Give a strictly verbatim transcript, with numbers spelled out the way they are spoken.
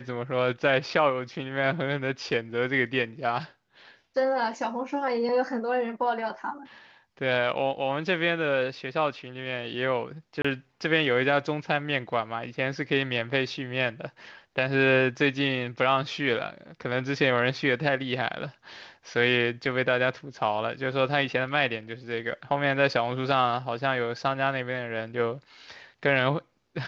怎么说，在校友群里面狠狠的谴责这个店家。真的，小红书上已经有很多人爆料他了。对，我我们这边的学校群里面也有，就是这边有一家中餐面馆嘛，以前是可以免费续面的，但是最近不让续了，可能之前有人续的太厉害了，所以就被大家吐槽了，就是说他以前的卖点就是这个，后面在小红书上好像有商家那边的人就跟人